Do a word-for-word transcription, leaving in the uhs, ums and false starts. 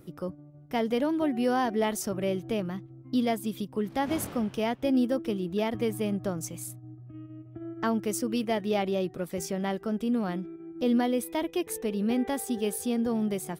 Calderón volvió a hablar sobre el tema y las dificultades con que ha tenido que lidiar desde entonces. Aunque su vida diaria y profesional continúan, el malestar que experimenta sigue siendo un desafío.